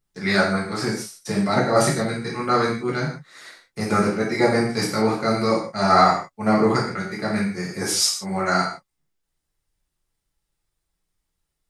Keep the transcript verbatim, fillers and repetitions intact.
peleando. Entonces se embarca básicamente en una aventura en donde prácticamente está buscando a una bruja que prácticamente es como la